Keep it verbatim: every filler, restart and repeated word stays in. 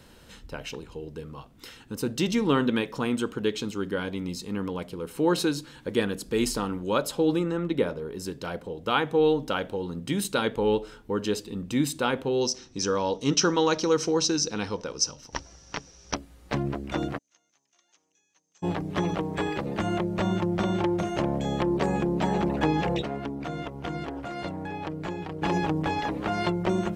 to actually hold them up. And so did you learn to make claims or predictions regarding these intermolecular forces? Again, it's based on what's holding them together. Is it dipole-dipole, dipole-induced dipole, or just induced dipoles? These are all intermolecular forces, and I hope that was helpful.